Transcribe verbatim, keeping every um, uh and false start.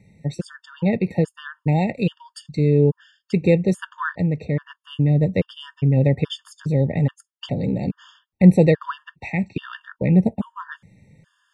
nurses are doing it because they're not able to do, to give the support and the care that they know that they can, they know their patients deserve, and it's killing them. And so they're going to pack you and they're going to the O R.